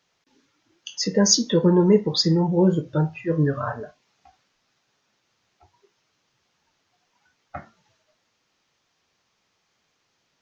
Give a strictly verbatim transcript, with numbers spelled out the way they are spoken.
C'est un site renommé pour ses nombreuses peintures murales.